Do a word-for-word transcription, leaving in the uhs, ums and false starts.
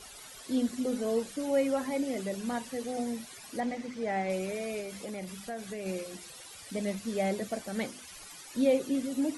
Incluso sube y baja el nivel del mar según las necesidades enérgicas de, de energía del departamento. Y, y eso es muy